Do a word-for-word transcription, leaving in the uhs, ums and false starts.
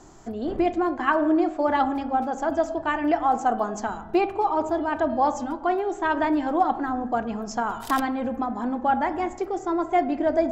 अनि पेटमा घाउ हुने फोरा हुने गर्दछ जसको कारणले अल्सर बन्छ। पेटको अल्सरबाट बच्न कयौं सावधानीहरू अपनाउनु पर्ने हुन्छ। सामान्य रूपमा भन्नुपर्दा ग्यास्ट्रिकको समस्या बिग्रदै